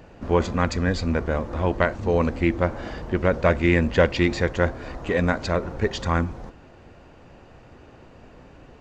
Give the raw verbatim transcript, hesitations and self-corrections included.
Boys at ninety minutes under their belt, the whole back four and the keeper, people like Dougie and Judgy, et cetera, getting that pitch time.